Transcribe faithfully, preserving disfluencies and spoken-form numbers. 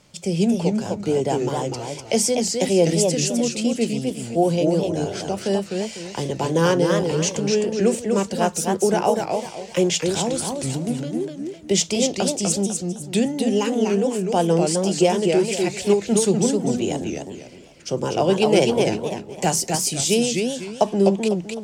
Hinguckerbilder malt. Es sind, es sind realistische Motive wie Vorhänge oder Stoffe, eine Banane, ein Stuhl, Luftmatratzen oder auch ein Strauß Blumen, bestehend aus diesen dünnen, langen Luftballons, die gerne durch Verknoten zu Hunden werden. Schon mal originell. Das ist Sujet, ob nun